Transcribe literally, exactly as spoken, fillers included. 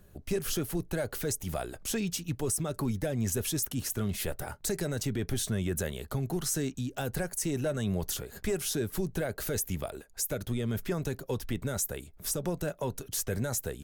Pierwszy Food Truck Festival. Przyjdź i posmakuj dań ze wszystkich stron świata. Czeka na Ciebie pyszne jedzenie, konkursy i atrakcje dla najmłodszych. Pierwszy Food Truck Festival. Startujemy w piątek od piętnastej, w sobotę od czternastej,